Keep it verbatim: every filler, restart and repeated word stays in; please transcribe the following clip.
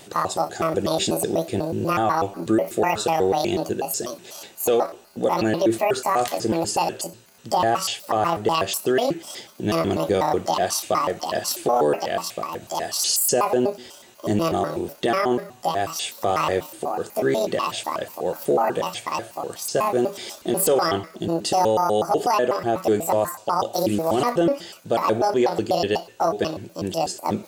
possible combinations that we can now brute force our way into this thing. So what I'm going to do first off is I'm going to set it to dash five dash three, and then I'm going to go dash five dash four, dash five dash seven, and then I'll move down, dash five four three, dash five four four, dash five four seven, and so on, until hopefully I don't have to exhaust all eighty-one of them, but I will be able to get it open in just a